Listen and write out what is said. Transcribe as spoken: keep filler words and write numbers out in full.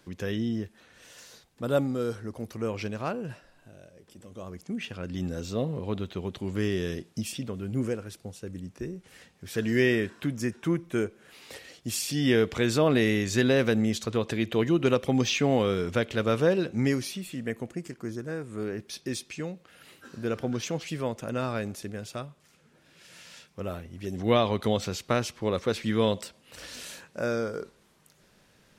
Boutaï, Madame euh, le contrôleur général, euh, qui est encore avec nous, chère Adeline Hazan, heureux de te retrouver euh, ici dans de nouvelles responsabilités. Vous saluez toutes et toutes euh, ici euh, présents les élèves administrateurs territoriaux de la promotion euh, Vaclav-Havel, mais aussi, si j'ai bien compris, quelques élèves euh, espions de la promotion suivante, Hannah Arendt, c'est bien ça? Voilà, ils viennent voir comment ça se passe pour la fois suivante. Euh,